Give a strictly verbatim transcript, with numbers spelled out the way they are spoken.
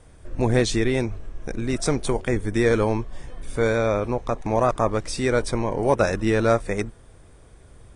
مهاجرين اللي تم التوقيف ديالهم في نقط مراقبة كثيرة، تم الوضع ديالها في عدة